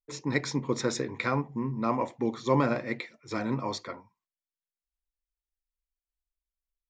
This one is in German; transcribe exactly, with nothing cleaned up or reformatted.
letzten Hexenprozesse in Kärnten nahm auf Burg Sommeregg seinen Ausgang.